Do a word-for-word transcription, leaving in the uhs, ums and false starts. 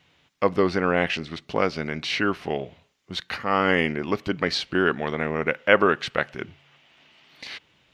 of those interactions was pleasant and cheerful. It was kind. It lifted my spirit more than I would have ever expected.